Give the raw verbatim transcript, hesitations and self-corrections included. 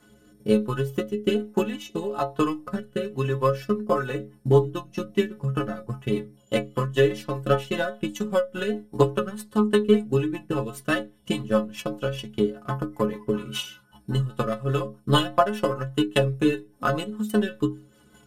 এ পরিস্থিতিতে পুলিশ ও আত্মরক্ষার্থে গুলিবর্ষণ করলে বন্দুকযুদ্ধের ঘটনা ঘটে। এক পর্যায়ে সন্ত্রাসীরা পিছু হটলে ঘটনাস্থল থেকে গুলিবিদ্ধ অবস্থায় তিনজন সন্ত্রাসীকে আটক করে পুলিশ। নিহতরা হলো নয়াপাড়া শরণার্থী ক্যাম্পের আমিন হোসেনের পুত্র